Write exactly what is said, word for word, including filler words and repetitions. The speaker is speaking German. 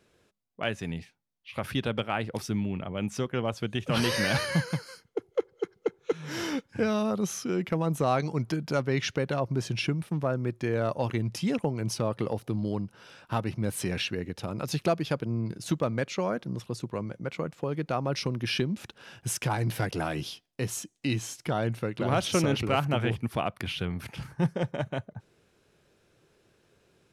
weiß ich nicht, schraffierter Bereich auf the Moon, aber ein Zirkel war es für dich doch nicht mehr. Ja, das äh, kann man sagen. Und äh, da werde ich später auch ein bisschen schimpfen, weil mit der Orientierung in Circle of the Moon habe ich mir sehr schwer getan. Also ich glaube, ich habe in Super Metroid, in unserer Super Metroid-Folge damals schon geschimpft. Es ist kein Vergleich. Es ist kein Vergleich. Du hast schon in Sprachnachrichten vorab geschimpft.